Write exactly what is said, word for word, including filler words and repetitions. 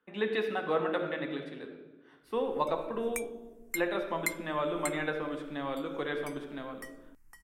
Neglect చేసిన government of India neglect చేయలేదు. So ఒకప్పుడు లెటర్స్ పంపించుకునే వాళ్ళు, మనీ ఆర్డర్స్ పంపించుకునే వాళ్ళు, కొరియర్స్ పంపించుకునే వాళ్ళు.